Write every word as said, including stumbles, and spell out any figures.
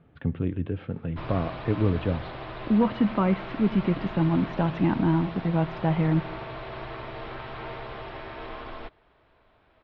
completely differently, but it will adjust. What advice would you give to someone starting out now with regards to their hearing?